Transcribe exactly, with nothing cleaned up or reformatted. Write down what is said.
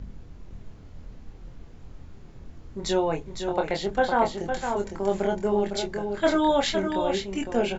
джой, джой покажи пожалуйста, покажи, пожалуйста фотку лабрадорчика хорошенького, и ты тоже